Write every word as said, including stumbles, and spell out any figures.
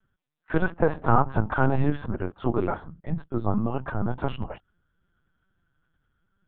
Für das Testat sind keine Hilfsmittel zugelassen, insbesondere keine Taschenrechner.